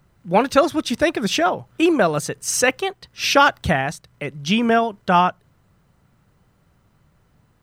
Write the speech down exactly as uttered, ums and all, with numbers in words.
Want to tell us what you think of the show? Email us at second shotcast at gmail dot com.